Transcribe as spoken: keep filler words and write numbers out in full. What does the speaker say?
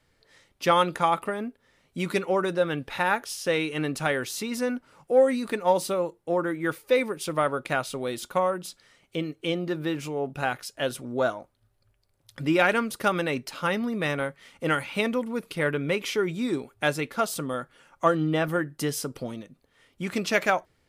John Cochrane. You can order them in packs, say an entire season, or you can also order your favorite Survivor Castaways cards in individual packs as well. The items come in a timely manner and are handled with care to make sure you, as a customer, are never disappointed. You can check out